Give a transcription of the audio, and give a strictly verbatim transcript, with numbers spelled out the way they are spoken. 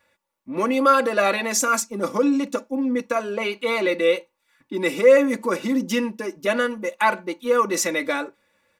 monument de la renaissance ina hollita ummital leyɗele ɗe ina heewi ko hirjinta jananɓe arde ƴeewde Sénégal